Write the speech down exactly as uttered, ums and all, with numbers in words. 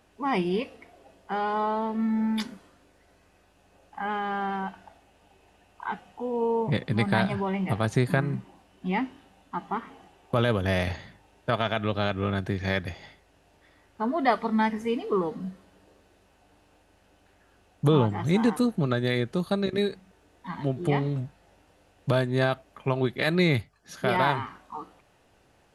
Baik, mmm, eee, aku Eh, ini mau Kak, nanya boleh nggak? apa sih kan? Hmm, ya, apa? Boleh, boleh. So, kakak dulu, kakak dulu nanti saya deh. Kamu udah pernah kesini belum? Belum. Ini Makassar. tuh mau nanya itu kan ini Ah, mumpung iya? banyak long weekend nih sekarang. Ya, oke.